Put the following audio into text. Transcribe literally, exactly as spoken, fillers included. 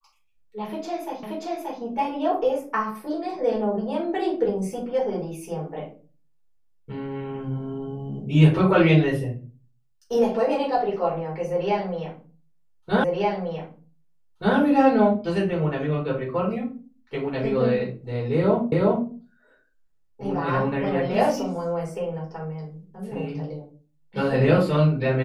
La fecha de, Sag- fecha de Sagitario es a fines de noviembre y principios de diciembre. Mm, ¿y después cuál viene ese? Y después viene Capricornio, que sería el mío. Ah, Sería el mío. ah, mira, no. Entonces tengo un amigo de Capricornio, tengo un amigo Ujú. de, de Leo, Leo, Ahí un- eh, va. una Bueno, amiga de Leo es un muy Piscis. buen signo también. A mí me gusta Sí. Leo. Los de Leo son realmente